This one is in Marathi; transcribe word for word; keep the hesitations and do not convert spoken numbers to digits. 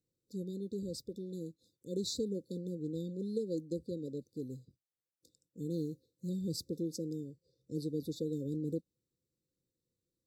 ह्युमॅनिटी हॉस्पिटलने अडीचशे लोकांना विनामूल्य वैद्यकीय मदत केली आणि ह्या हॉस्पिटलचं नाव आजूबाजूच्या गावांमध्ये